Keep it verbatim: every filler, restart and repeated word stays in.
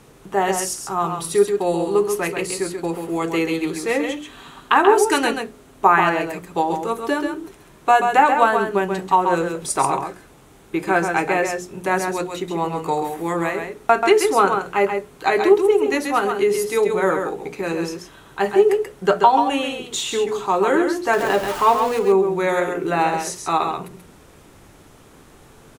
that's um, suitable, looks like it's suitable for daily usage. I was gonna buy like both of them, but that one went out of stock because I guess that's what people want to go for, right? But this one, I, I do think this one is still wearable because I think the only two colors that I probably will wear less um,